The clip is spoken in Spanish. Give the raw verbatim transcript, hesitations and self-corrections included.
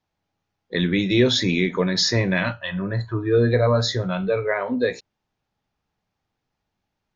El vídeo sigue con escena en un estudio de grabación underground de Houston.